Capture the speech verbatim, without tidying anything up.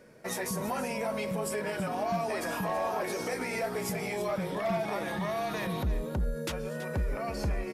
Chasing money got me posted in the hallways. Baby, I can tell you all the riding.